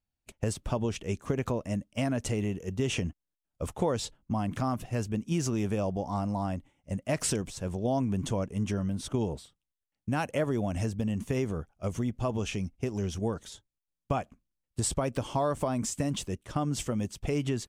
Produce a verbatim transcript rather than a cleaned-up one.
has published a critical and annotated edition. Of course, Mein Kampf has been easily available online, and excerpts have long been taught in German schools. Not everyone has been in favor of republishing Hitler's works. But, despite the horrifying stench that comes from its pages,